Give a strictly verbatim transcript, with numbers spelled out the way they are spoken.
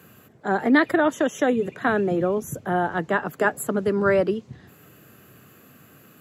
Uh, and I could also show you the pine needles. Uh, I got, I've got some of them ready.